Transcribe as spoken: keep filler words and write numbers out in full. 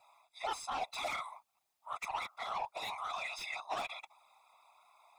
"Yes, I do," retorted Beryl angrily as he alighted.